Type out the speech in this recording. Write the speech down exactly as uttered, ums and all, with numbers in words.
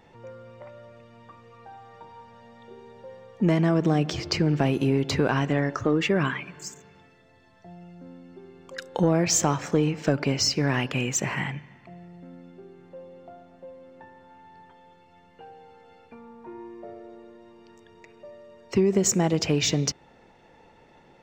Then I would like to invite you to either close your eyes or softly focus your eye gaze ahead. Through this meditation,